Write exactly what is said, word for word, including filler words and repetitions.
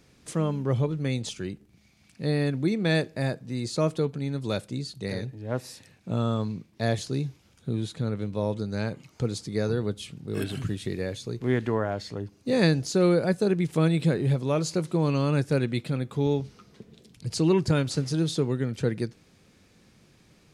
from Rehoboth Main Street, and we met at the soft opening of Lefties. Dan, yes, um, Ashley, who's kind of involved in that, put us together, which we always appreciate. Ashley, we adore Ashley. Yeah, and so I thought it'd be fun. You you have a lot of stuff going on. I thought it'd be kind of cool. It's a little time sensitive, so we're going to try to get